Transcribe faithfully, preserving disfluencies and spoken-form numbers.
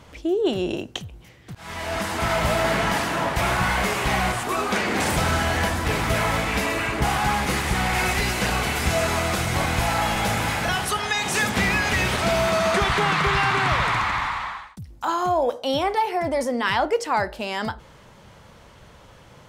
peek. Oh, and I heard there's a Nile guitar cam.